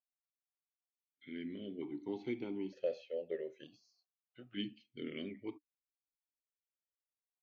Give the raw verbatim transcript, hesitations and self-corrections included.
Elle est membre du conseil d'administration de l'Office public de la langue bretonne.